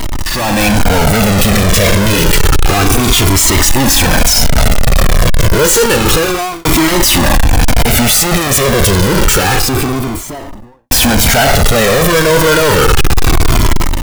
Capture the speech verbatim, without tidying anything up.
strumming or rhythm-keeping technique on each of the six instruments. Listen and play along with your instrument. If your student is able to loop tracks, you can even set the instrument's track to play over and over and over.